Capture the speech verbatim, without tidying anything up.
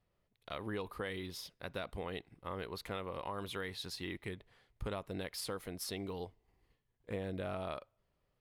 a real craze at that point. Um, it was kind of an arms race to see who could put out the next Surfin' single. And uh,